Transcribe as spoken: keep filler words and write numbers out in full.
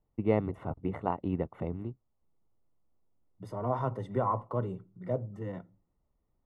جامد فبيخلع ايدك، فاهمني؟ بصراحة تشبيه عبقري بجد.